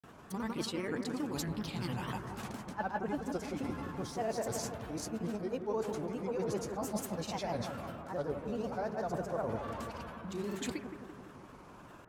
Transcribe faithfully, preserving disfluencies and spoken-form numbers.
market share into the Western Canada. Do the trick.